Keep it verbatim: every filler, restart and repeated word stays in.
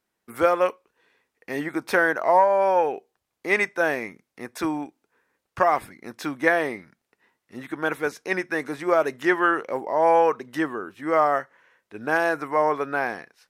develop, and you can turn all anything into profit, into gain. And you can manifest anything because you are the giver of all the givers. You are the nines of all the nines.